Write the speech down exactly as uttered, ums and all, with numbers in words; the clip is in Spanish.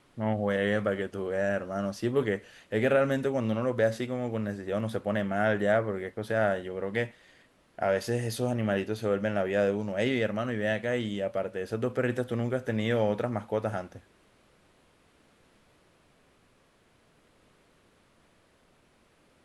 No juegues para que tú veas, hermano. Sí, porque es que realmente cuando uno los ve así como con necesidad uno se pone mal ya, porque es que, o sea, yo creo que a veces esos animalitos se vuelven la vida de uno. Ey, hermano, y ven acá y aparte de esas dos perritas, ¿tú nunca has tenido otras mascotas antes?